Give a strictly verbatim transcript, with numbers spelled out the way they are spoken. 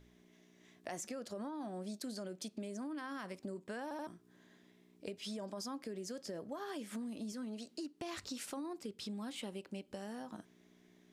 Parce qu'autrement, on vit tous dans nos petites maisons, là, avec nos peurs. Et puis en pensant que les autres, waouh, ils, ils ont une vie hyper kiffante. Et puis moi, je suis avec mes peurs.